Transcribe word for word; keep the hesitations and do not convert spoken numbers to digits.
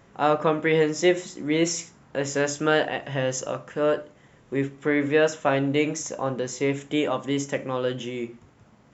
A comprehensive risk assessment has occurred with previous findings on the safety of this technology